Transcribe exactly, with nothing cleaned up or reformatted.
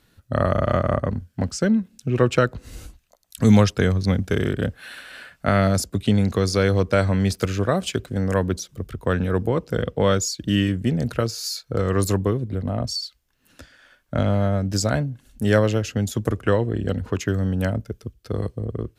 Максим Журавчак. Ви можете його знайти спокійненько за його тегом «Містер Журавчик». Він робить суперприкольні роботи. Ось, і він якраз розробив для нас дизайн. Я вважаю, що він суперкльовий, я не хочу його міняти. Тобто